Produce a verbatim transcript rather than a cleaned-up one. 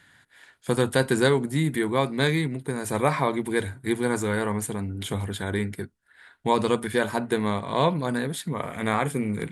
الفترة بتاعت التزاوج دي بيوجعوا دماغي، ممكن اسرحها واجيب غيرها، اجيب غيرها صغيرة مثلا شهر شهرين كده، واقعد اربي فيها لحد ما اه ما انا يا باشا، ما انا عارف ان